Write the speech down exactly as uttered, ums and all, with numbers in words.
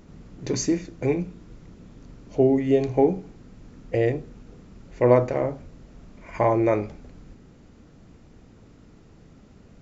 Josef Ng Ho Yuen Hoe and Faridah Hanum